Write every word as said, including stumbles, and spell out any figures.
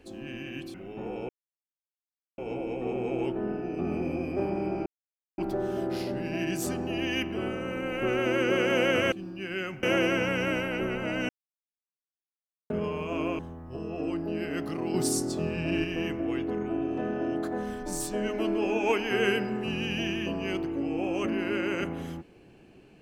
Дитя могут жизни песнем о, не грусти, мой друг, земное минет горе.